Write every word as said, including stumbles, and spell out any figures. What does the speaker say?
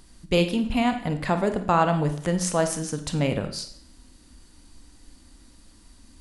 baking pan and cover the bottom with thin slices of tomatoes.